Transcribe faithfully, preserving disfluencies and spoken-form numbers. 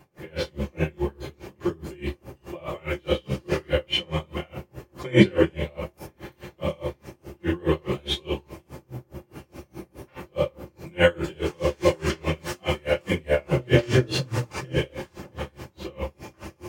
and asking the planning board to approve the lot line adjustment where we have shown on the map. Cleans everything up. Uh, we wrote up a nice little uh, narrative of what we're doing on the, in the application. Yeah. So